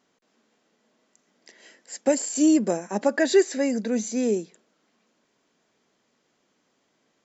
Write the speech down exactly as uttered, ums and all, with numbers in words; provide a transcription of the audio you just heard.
спасибо а покажи своих друзей